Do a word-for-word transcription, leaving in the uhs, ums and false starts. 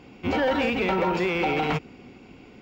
జరిగెనులే